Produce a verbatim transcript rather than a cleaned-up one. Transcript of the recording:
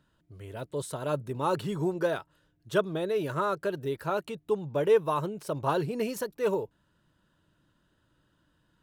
मेरा तो सारा दिमाग ही घूम गया जब मैंने यहाँ आकर देखा कि तुम बड़े वाहन संभाल ही नहीं सकते हो।